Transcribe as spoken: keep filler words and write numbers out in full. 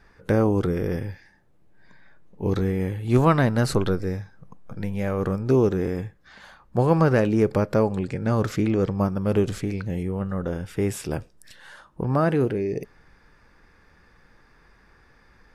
ஒரு ஒரு யுவனை என்ன சொல்கிறது, நீங்கள் அவர் வந்து ஒரு முகமது அலியை பார்த்தா உங்களுக்கு என்ன ஒரு ஃபீல் வருமோ அந்த மாதிரி ஒரு ஃபீலுங்க யுவனோட ஃபேஸில். ஒரு மாதிரி ஒரு